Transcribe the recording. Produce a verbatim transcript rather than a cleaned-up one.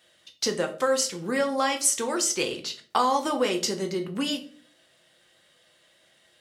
to the first real-life store stage, all the way to the did we